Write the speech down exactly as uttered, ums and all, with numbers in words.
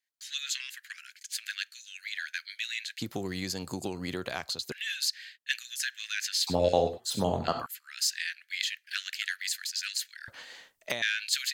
close off a product, something like Google Reader, that millions of people were using Google Reader to access their news, and Google said, well, that's a small, small number for us, and we should allocate our resources elsewhere. And so it's